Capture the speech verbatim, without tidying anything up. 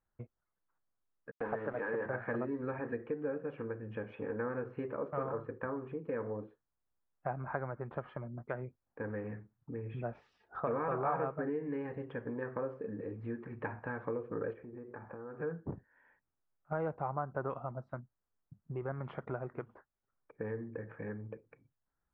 حتى آه، انك يعني سبتها خلاص. أخليني ملاحظ الكبدة بس عشان ما تنشفش، يعني لو أنا نسيت أصلا أو اه، سبتها ومشيت هي باظ. اهم حاجه ما تنشفش منك، ايوه. تمام ماشي. بس طب خ- أعرف طلعها أعرف بقى. منين إن هي هتنشف، إن هي خلاص ال- الزيوت اللي تحتها خلاص مبقاش في زيت تحتها مثلا؟ هي طعمها انت دوقها مثلا، بيبان من شكلها الكبده. فهمتك فهمتك.